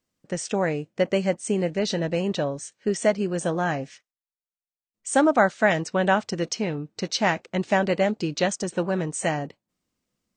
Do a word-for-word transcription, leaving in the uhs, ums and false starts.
the story that they had seen a vision of angels who said he was alive. Some of our friends went off to the tomb to check and found it empty just as the women said.